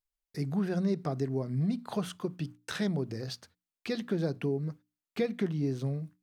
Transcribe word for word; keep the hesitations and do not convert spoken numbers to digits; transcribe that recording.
est gouverné par des lois microscopiques très modestes, quelques atomes, quelques liaisons,